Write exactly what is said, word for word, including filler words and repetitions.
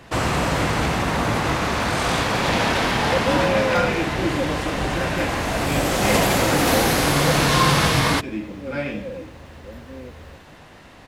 dei contraenti